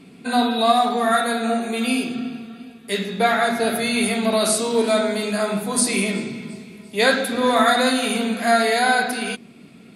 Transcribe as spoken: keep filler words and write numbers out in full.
الله على المؤمنين إذ بعث فيهم رسولا من أنفسهم يتلو عليهم آياته